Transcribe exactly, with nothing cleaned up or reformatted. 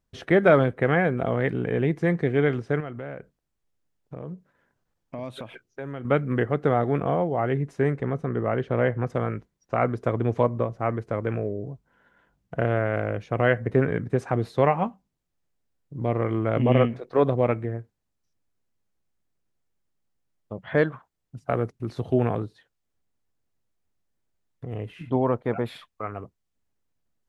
مش كده كمان، او ال- الهيت سينك غير الثيرمال باد. تمام. اه صح. الثيرمال باد بيحط معجون اه، وعليه هيت سينك مثلا، بيبقى عليه شرايح مثلا، ساعات بيستخدموا فضة، ساعات بيستخدموا آه شرايح بتن... بتسحب السرعة بره ال... بره، امم. تطردها بره الجهاز. طب حلو. تسحب السخونة قصدي. ماشي. دورك يا باشا. شكرا. انا بقى